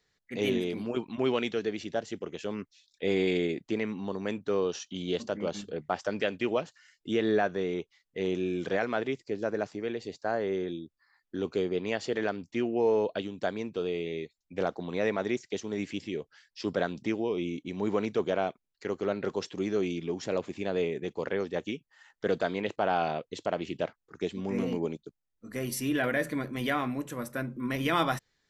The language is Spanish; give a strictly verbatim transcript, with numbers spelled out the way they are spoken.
Eh, muy, muy bonitos de visitar, sí, porque son eh, tienen monumentos y estatuas okay. eh, bastante antiguas, y en la de el Real Madrid, que es la de las Cibeles, está el, lo que venía a ser el antiguo ayuntamiento de, de la Comunidad de Madrid, que es un edificio súper antiguo y, y muy bonito, que ahora creo que lo han reconstruido y lo usa la oficina de, de correos de aquí, pero también es para, es para visitar, porque es muy, okay. muy, muy bonito. Ok, sí, la verdad es que me, me llama mucho, bastante, me llama bastante